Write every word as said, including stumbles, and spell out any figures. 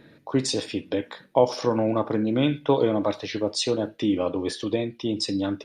Quiz e feedback offrono un apprendimento e una partecipazione attiva dove studenti e insegnanti